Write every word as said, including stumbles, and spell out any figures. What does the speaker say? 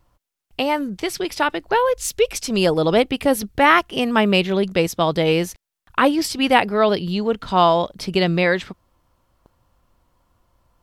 And this week's topic, well, it speaks to me a little bit because back in my Major League Baseball days, I used to be that girl that you would call to get a marriage proposal.